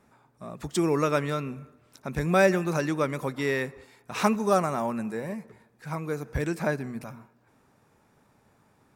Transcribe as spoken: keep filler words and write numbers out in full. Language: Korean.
어, 북쪽으로 올라가면 한 백 마일 정도 달리고 가면 거기에 항구가 하나 나오는데 그 항구에서 배를 타야 됩니다.